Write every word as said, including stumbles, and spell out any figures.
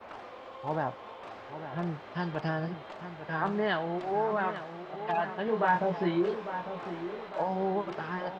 เพราะแบบท่านท่านประธานท่านประธานเนี่ยโอ้โหแบบการนโยบายภาษีโอ้ตายแล้ว